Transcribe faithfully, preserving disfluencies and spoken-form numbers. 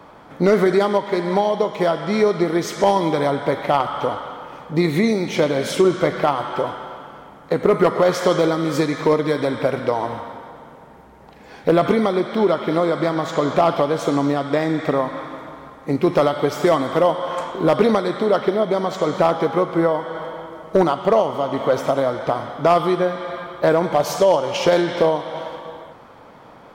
Noi vediamo che il modo che ha Dio di rispondere al peccato, di vincere sul peccato, è proprio questo della misericordia e del perdono. E la prima lettura che noi abbiamo ascoltato, adesso non mi addentro in tutta la questione, però la prima lettura che noi abbiamo ascoltato è proprio una prova di questa realtà. Davide era un pastore scelto